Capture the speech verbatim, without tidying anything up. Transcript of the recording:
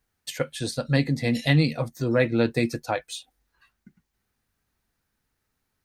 structures that may contain any of the regular data types.